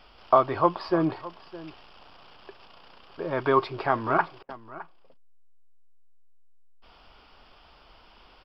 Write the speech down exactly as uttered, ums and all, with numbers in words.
are the Hobson uh, built-in camera.